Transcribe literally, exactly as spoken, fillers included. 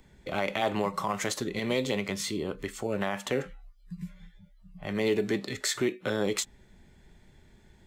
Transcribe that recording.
I add more contrast to the image, and you can see a before and after. I made it a bit excre uh, ex